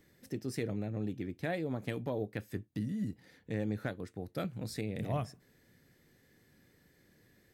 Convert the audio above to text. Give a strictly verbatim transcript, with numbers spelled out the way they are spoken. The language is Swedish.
häftigt att se dem när de ligger vid kaj, och man kan ju bara åka förbi eh, med skärgårdsbåten och se... Ja.